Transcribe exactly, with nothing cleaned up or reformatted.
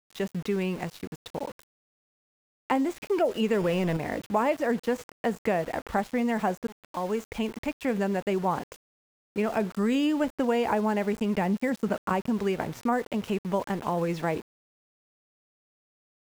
just doing as she was told. And this can go either way in a marriage. Wives are just as good at pressuring their husbands to always paint the picture of them that they want. You know, agree with the way I want everything done here so that I can believe I'm smart and capable and always right.